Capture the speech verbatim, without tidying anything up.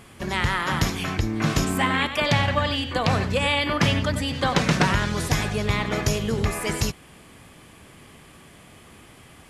Saca el arbolito y en un rinconcito vamos a llenarlo de luces y